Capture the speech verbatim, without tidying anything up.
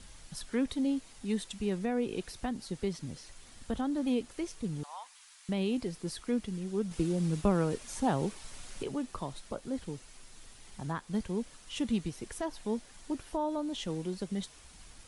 Scrutiny used to be a very expensive business, but under the existing law, made as the scrutiny would be in the borough itself, it would cost but little, and that little, should he be successful, would fall on the shoulders of Mister